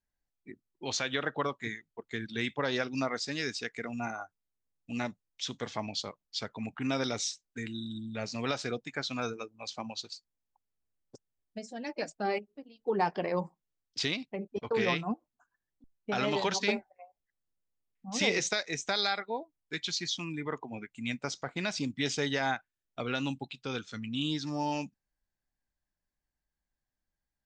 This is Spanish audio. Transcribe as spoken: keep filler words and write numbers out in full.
O sea, yo recuerdo que, porque leí por ahí alguna reseña y decía que era una, una súper famosa. O sea, como que una de las, de las novelas eróticas, una de las más famosas. Me suena que hasta hay película, creo, ¿Sí? el Ok. título, ¿no? A lo Tiene el mejor nombre, sí. ¿no? Sí, De, está, está largo. De hecho, sí es un libro como de quinientas páginas y empieza ella hablando un poquito del feminismo.